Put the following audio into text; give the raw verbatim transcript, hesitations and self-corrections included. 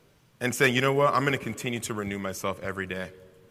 and saying, you know what, I'm going to continue to renew myself every day.